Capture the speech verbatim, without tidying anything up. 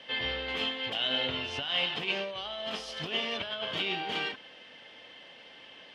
'cause I'd be lost without you.